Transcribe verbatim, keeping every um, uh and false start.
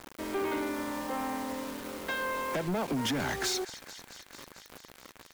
At Mountain Jack's,